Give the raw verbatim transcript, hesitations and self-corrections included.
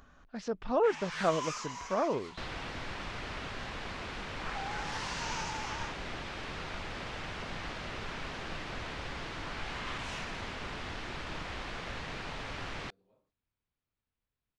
I suppose that's how it looks in prose.